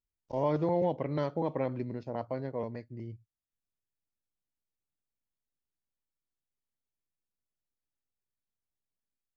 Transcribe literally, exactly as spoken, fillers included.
Oh, itu aku nggak pernah. Aku nggak pernah beli menu sarapannya kalau McD.